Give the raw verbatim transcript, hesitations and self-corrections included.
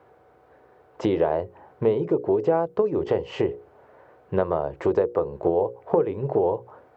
既然每一个国家都有战事，那么住在本国或邻国